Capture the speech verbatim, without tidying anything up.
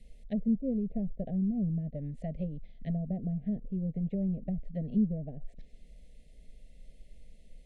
"I sincerely trust that I may, madam," said he, and I'll bet my hat he was enjoying it better than either of us.